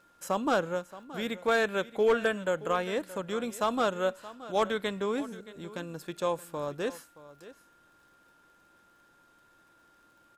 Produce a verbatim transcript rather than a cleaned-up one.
Summer we require cold and dry air. So during summer what you can do is you can switch off this.